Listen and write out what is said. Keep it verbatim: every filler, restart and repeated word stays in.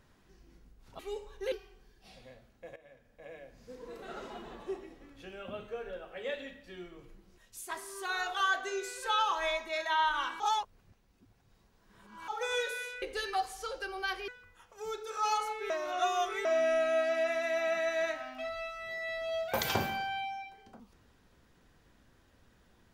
Je ne reconnais rien du tout. Ça sera du sang et des larmes. Oh. En plus, les deux morceaux de mon mari. Vous transpirez.